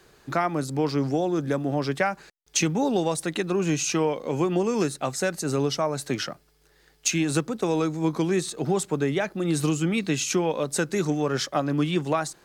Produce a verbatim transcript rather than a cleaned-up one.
з Божою волею для мого життя. Чи було у вас таке, друзі, що ви молились, а в серці залишалась тиша? Чи запитували ви колись, Господи, як мені зрозуміти, що це Ти говориш, а не мої власні